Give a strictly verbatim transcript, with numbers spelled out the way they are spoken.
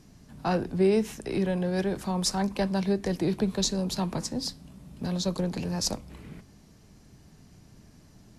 að við í raun og veru fáum sanngjarna hlutdeild í uppbyggingarsjóðum sambandsins, meðal annars á grundvelli þessa.